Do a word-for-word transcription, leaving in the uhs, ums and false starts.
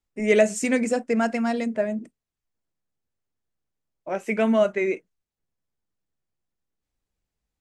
Y el asesino quizás te mate más lentamente. O así como te...